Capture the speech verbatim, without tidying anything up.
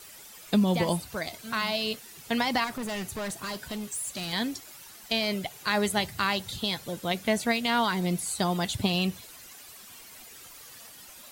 immobile. Desperate. Mm-hmm. I, when my back was at its worst, I couldn't stand. And I was like, I can't live like this right now. I'm in so much pain.